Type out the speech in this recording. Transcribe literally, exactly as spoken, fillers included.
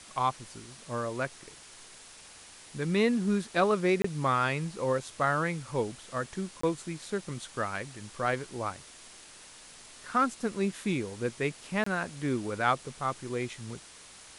offices are elected. The men whose elevated minds or aspiring hopes are too closely circumscribed in private life constantly feel that they cannot do without the population which